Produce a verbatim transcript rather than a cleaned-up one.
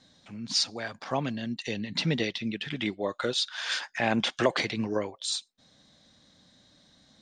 were prominent in intimidating utility workers and blockading roads.